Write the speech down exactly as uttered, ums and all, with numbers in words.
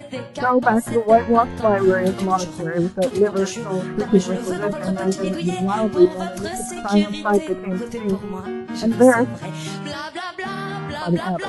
Go back to the White Rock Library at the monastery with that liver so freaking requisition and then wildly when the triumph fight became king. And there, on the app.